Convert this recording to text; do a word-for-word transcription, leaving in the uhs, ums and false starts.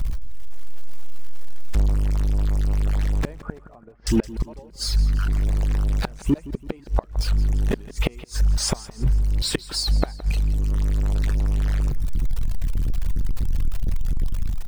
Then click on the Select Models and select the base part, in this case Sign six back.